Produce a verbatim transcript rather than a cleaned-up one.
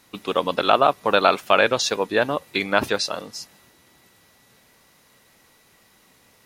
Escultura modelada por el alfarero segoviano Ignacio Sanz.